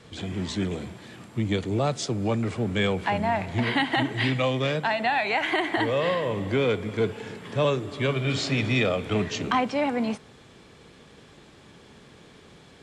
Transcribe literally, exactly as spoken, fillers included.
In New Zealand, we get lots of wonderful mail from I know. You. You, you know that? I know, yeah. Oh, good, good. Tell us, you have a new C D out, don't you? I do have a new